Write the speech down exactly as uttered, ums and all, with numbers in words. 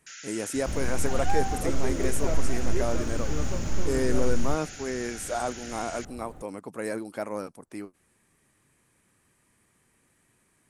Eh, y así ya puedes asegurar que después tienes más ingresos por si se me acaba el dinero. Eh, lo demás, pues algún, algún auto, me compraría algún carro deportivo.